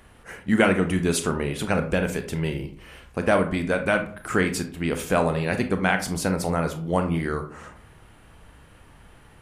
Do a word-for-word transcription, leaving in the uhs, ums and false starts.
You got to go do this for me, some kind of benefit to me. Like that would be, that, that creates it to be a felony. And I think the maximum sentence on that is one year.